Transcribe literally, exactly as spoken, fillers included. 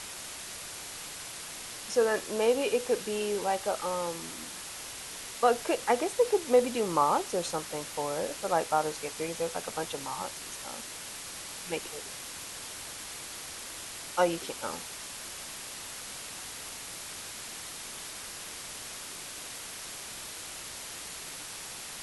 So then maybe it could be like a um well it could I guess they could maybe do mods or something for it for like Baldur's Gate three. There's like a bunch of mods and stuff. Make it oh you can't oh.